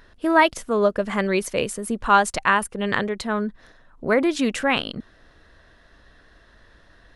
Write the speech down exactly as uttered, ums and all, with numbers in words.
He liked the look of Henry's face as he paused to ask in an undertone, "Where did you train?"